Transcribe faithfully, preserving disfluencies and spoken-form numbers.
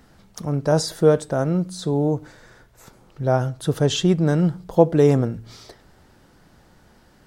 Und das führt dann zu, ja, zu verschiedenen Problemen.